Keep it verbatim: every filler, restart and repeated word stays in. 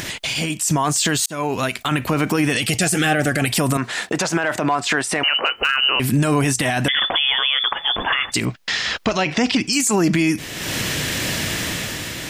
hates monsters so like unequivocally that like, it doesn't matter, they're going to kill them. It doesn't matter if the monster is Sam, know his dad. Do, but like they could easily be